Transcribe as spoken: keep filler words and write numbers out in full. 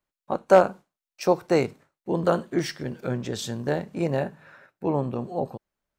Hatta çok değil, bundan üç gün öncesinde yine bulunduğum okul